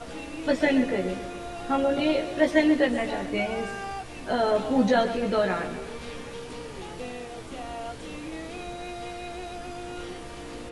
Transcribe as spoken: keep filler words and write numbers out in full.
पसंद करें, हम उन्हें प्रसन्न करना चाहते हैं इस पूजा के दौरान।